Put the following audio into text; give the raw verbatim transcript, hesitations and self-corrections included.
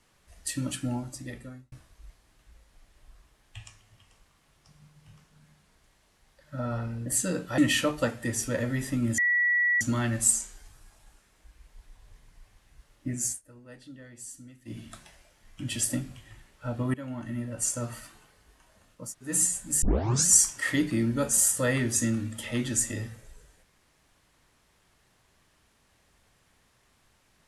too much more to get going. Um, it's a, in a shop like this where everything is minus is the legendary Smithy. Interesting, uh, but we don't want any of that stuff. Also, this, this is creepy. We've got slaves in cages here.